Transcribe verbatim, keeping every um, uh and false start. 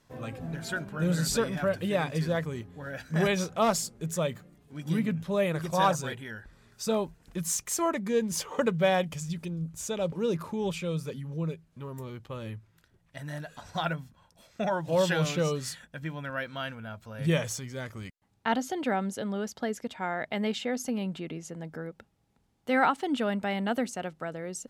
like there's certain there's a certain pre- yeah exactly. Whereas us, it's like we, can, we could play in a closet right here. So it's sort of good and sort of bad because you can set up really cool shows that you wouldn't normally play, and then a lot of horrible, horrible shows, shows that people in their right mind would not play. Yes, exactly. Addison drums and Lewis plays guitar, and they share singing duties in the group. They are often joined by another set of brothers,